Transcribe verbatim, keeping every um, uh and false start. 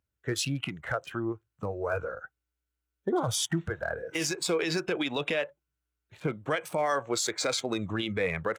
because he can cut through the weather. Think about how stupid that is. Is it so? Is it that we look at so Brett Favre was successful in Green Bay, and Brett